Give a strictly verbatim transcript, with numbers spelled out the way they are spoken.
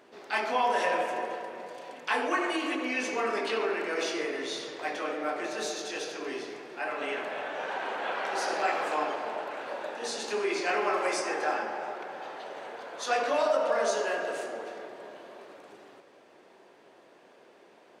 I called the head of Ford. I wouldn't even use one of the killer negotiators I told you about, because this is just too easy. I don't need them. This is like a phone. This is too easy. I don't want to waste their time. So I called the president of Ford.